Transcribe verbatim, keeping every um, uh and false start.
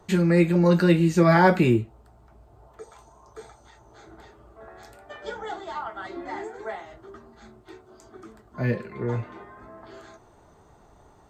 to make him look like he's so happy. You really are my best friend. I. Uh,